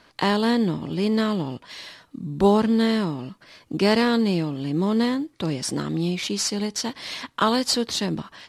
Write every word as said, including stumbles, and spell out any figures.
elenol, linalol, borneol, geraniol, limonen, to je známější silice, ale co třeba